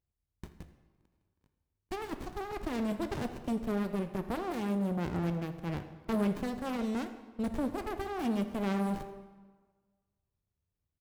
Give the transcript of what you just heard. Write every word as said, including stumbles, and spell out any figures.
Ina cikin mutane hudu a cikin tawagar da gwamna ya nema a wannan karan. A wancan karan ma mutum hudu gwamnan ya kirawo